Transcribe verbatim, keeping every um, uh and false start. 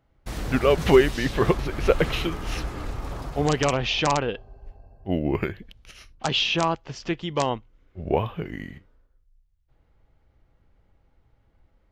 Do not blame me for Jose's actions. Oh my god, I shot it. What? I shot the sticky bomb. Why?